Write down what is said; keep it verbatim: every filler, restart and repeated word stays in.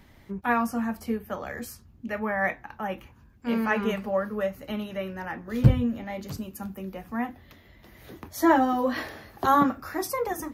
I also have two fillers that where, like, if mm. I get bored with anything that I'm reading and I just need something different. So, um, Kristen doesn't